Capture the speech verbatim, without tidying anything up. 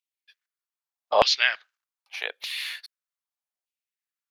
Oh snap! Shit.